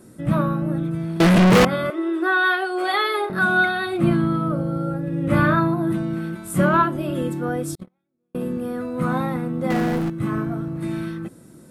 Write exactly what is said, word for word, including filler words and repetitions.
Then I went on you now, saw these boys and wondered how